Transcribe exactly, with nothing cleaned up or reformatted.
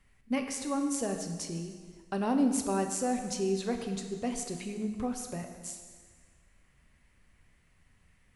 Next to uncertainty, an uninspired certainty is wrecking to the best of human prospects.